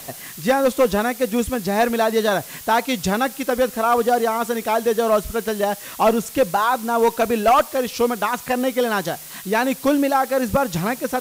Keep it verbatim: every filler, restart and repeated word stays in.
जी हाँ दोस्तों, झनक के जूस में जहर मिला दिया जा रहा है ताकि झनक की तबीयत खराब हो जाए और यहाँ से निकाल दिया जाए और हॉस्पिटल चल जाए और उसके बाद ना वो कभी लौट कर इस शो में डांस करने के लिए ना जाए। यानी कुल मिलाकर इस बार झनक के साथ